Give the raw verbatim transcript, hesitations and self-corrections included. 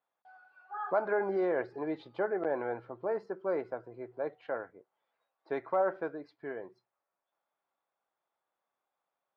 Wandering years in which a journeyman went from place to place after his lecture to acquire field experience.